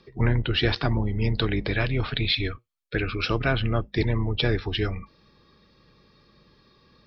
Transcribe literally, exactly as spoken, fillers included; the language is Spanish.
un entusiasta movimiento literario frisio, pero sus obras no obtienen mucha difusión.